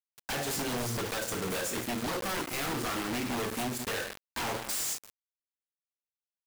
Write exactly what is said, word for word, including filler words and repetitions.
I just know it's the best of the best. If you look on Amazon and read the reviews there,